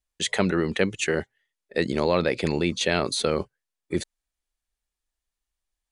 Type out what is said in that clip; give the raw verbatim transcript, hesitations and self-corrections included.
just come to room temperature, uh, you know, a lot of that can leach out. So